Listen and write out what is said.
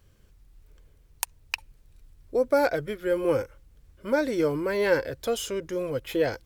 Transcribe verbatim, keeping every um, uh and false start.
Woba Abibirem a, Mali yɛ ɔman a ɛtɔ so dunwɔtwe a